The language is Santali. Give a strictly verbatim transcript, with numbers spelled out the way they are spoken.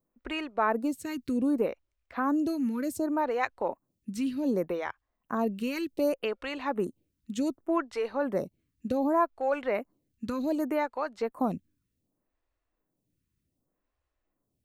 ᱮᱯᱨᱤᱞ ᱵᱟᱨᱜᱮᱥᱟᱭ ᱛᱩᱨᱩᱭ ᱨᱮ ᱠᱷᱟᱱ ᱫᱚ ᱢᱚᱬᱮ ᱥᱮᱨᱢᱟ ᱨᱮᱭᱟᱜ ᱠᱚ ᱡᱤᱦᱚᱞ ᱞᱮᱫᱮᱭᱟ ᱟᱨ ᱜᱮᱞ ᱯᱮ ᱮᱯᱨᱤᱞ ᱦᱟᱹᱵᱤᱡ ᱡᱳᱫᱷᱯᱩᱨ ᱡᱮᱦᱚᱞ ᱨᱮ ᱫᱚᱦᱲᱟ ᱠᱳᱞ ᱨᱮ ᱫᱚᱦᱚ ᱞᱮᱫᱮᱭᱟ ᱠᱚ ᱡᱮᱠᱷᱚᱱ